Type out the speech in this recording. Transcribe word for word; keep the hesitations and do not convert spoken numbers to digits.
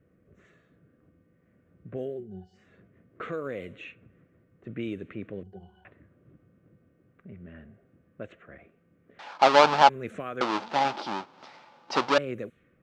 boldness, courage to be the people of God. Amen. Let's pray. Our Lord and Heavenly Father, we thank you today that